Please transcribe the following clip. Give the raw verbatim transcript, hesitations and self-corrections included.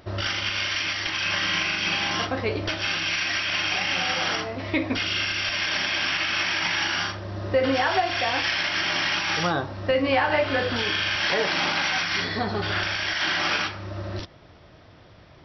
Vergeten. C'est né avec, hein? Comment? C'est né avec le tout.